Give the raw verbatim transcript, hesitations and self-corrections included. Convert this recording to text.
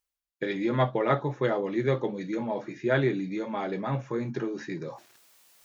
El idioma polaco fue abolido como idioma oficial y el idioma alemán fue introducido.